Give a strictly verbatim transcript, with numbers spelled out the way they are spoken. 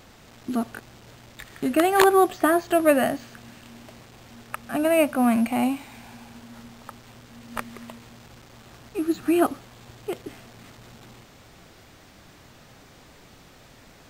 Look, you're getting a little obsessed over this. I'm gonna get going, okay? It was real. It